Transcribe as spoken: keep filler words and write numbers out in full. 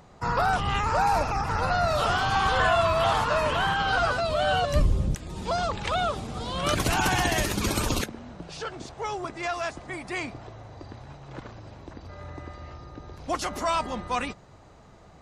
Shouldn't screw with the L S P D! What's your problem, buddy?